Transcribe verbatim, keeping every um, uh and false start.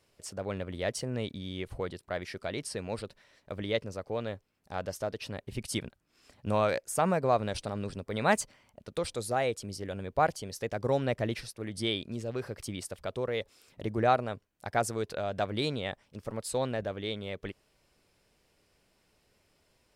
довольно влиятельный и входит в правящую коалицию, может влиять на законы а, достаточно эффективно. Но самое главное, что нам нужно понимать, это то, что за этими зелеными партиями стоит огромное количество людей, низовых активистов, которые регулярно оказывают а, давление, информационное давление,